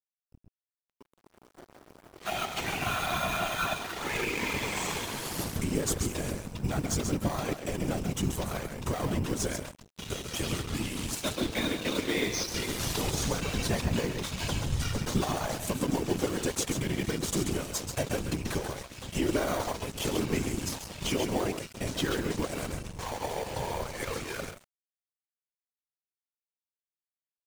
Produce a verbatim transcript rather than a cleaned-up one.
E S P N ninety-seven point five and ninety-two point five proudly present the Killer Bees. The Killer Bees. Don't sweat the technique. Live from the Mobile Veritex Community-Based Studios at the Decoy. Here now are the Killer Bees, Joe Mike and Jerry McLennan. Oh, hell yeah.